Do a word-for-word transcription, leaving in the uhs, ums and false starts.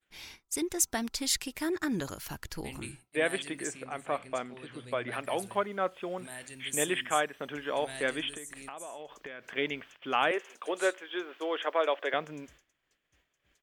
sind es beim Tischkickern andere Faktoren. Sehr wichtig ist einfach beim Tischfußball die Hand-Augen-Koordination. Schnelligkeit ist natürlich auch sehr wichtig, aber auch der Trainingsfleiß. Grundsätzlich ist es so, ich habe halt auf der ganzen